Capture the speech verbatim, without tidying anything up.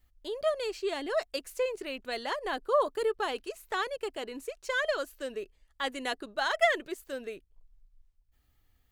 ఇండోనేషియాలో exchange rate వల్ల నాకు ఒక రూపాయికి స్థానిక కరెన్సీ చాలా వస్తుంది, అది నాకు బాగా అనిపిస్తుంది.